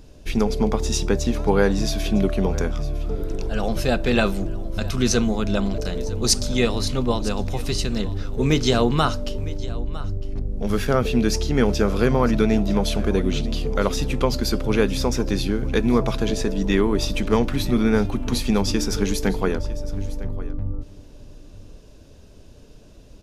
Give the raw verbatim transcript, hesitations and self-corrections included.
Financement participatif pour réaliser ce film documentaire. Alors on fait appel à vous, à tous les amoureux de la montagne, aux skieurs, aux snowboarders, aux professionnels, aux médias, aux marques. On veut faire un film de ski, mais on tient vraiment à lui donner une dimension pédagogique. Alors si tu penses que ce projet a du sens à tes yeux, aide-nous à partager cette vidéo, et si tu peux en plus nous donner un coup de pouce financier, ça serait juste incroyable.